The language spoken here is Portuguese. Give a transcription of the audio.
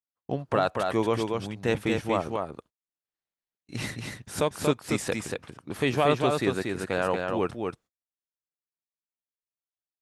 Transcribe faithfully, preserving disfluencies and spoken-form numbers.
Um prato, um prato que eu gosto, que eu gosto muito, muito é feijoada. feijoada. Só que Só se eu te disser, feijoada escocesa, que se calhar ao Porto,